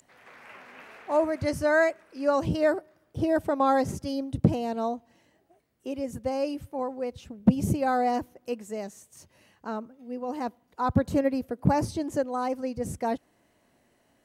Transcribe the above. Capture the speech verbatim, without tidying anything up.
Over dessert, you'll hear, hear from our esteemed panel. It is they for which B C R F exists. Um, we will have opportunity for questions and lively discussion.